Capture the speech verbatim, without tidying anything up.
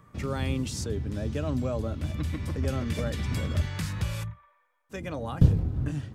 strange soup, and they get on well, don't they? They get on great together. They're gonna like it.